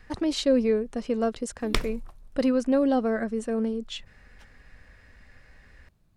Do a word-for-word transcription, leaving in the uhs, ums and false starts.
That may show you that he loved his country, but he was no lover of his own age.